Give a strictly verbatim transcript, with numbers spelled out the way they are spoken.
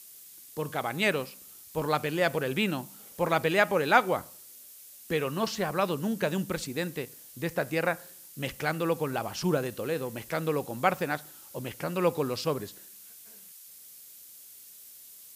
por Cabañeros, por la pelea por el vino, por la pelea por el agua. Pero no se ha hablado nunca de un presidente de esta tierra mezclándolo con la basura de Toledo, mezclándolo con Bárcenas o mezclándolo con los sobres.